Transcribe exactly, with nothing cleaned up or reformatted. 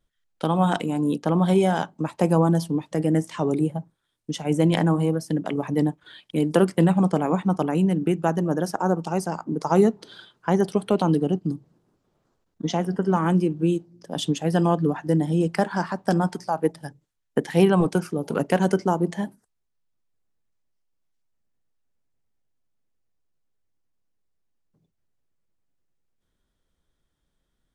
طالما يعني طالما هي محتاجة ونس ومحتاجة ناس حواليها، مش عايزاني انا وهي بس نبقى لوحدنا. يعني لدرجة ان احنا طالع واحنا طالعين البيت بعد المدرسة قاعدة بتعيط بتعيط، عايزة تروح تقعد عند جارتنا، مش عايزة تطلع عندي البيت عشان مش عايزة نقعد لوحدنا. هي كارهة حتى انها تطلع بيتها. تتخيلي لما طفلة تبقى كارهة تطلع بيتها؟